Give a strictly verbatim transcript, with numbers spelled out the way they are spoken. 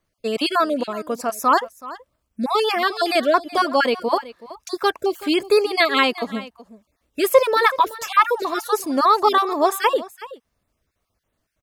हेरिरहनु भएको छ सर? म यहाँ मैले रद्द गरेको टिकटको फिर्ती लिन आएको हुँ। यसरी मलाई अप्ठ्यारो महसुस नगराउनुहोस् है।